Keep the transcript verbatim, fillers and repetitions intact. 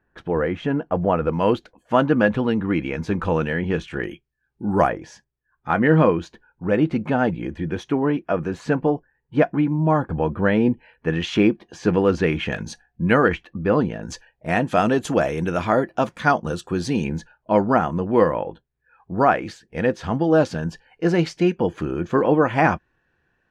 Exploration of one of the most fundamental ingredients in culinary history, rice. I'm your host, ready to guide you through the story of the simple yet remarkable grain that has shaped civilizations, nourished billions, and found its way into the heart of countless cuisines around the world. Rice, in its humble essence, is a staple food for over half